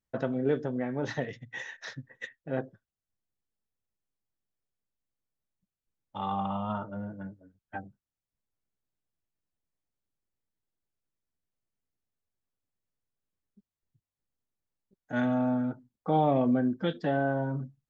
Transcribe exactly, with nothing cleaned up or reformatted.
ทำงานเริ่มทำงานเมื่อไหร่เอออ๋อเออเออเออครับเอ่อก็มันก็จะ